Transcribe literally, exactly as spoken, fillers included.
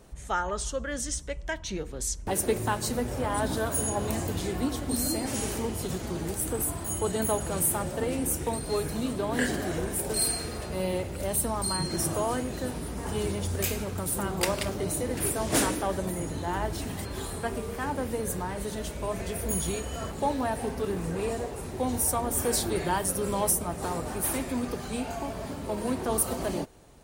fala sobre as expectativas. A expectativa é que haja um aumento de vinte por cento do fluxo de turistas, podendo alcançar três vírgula oito milhões de turistas. É, essa é uma marca histórica que a gente pretende alcançar agora na terceira edição do Natal da Mineridade, para que cada vez mais a gente possa difundir como é a cultura mineira, como são as festividades do nosso Natal aqui, sempre muito rico, com muita hospitalidade.